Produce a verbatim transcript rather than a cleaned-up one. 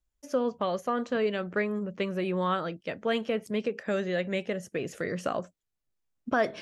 crystals, Palo Santo, you know, bring the things that you want, like get blankets, make it cozy, like make it a space for yourself. But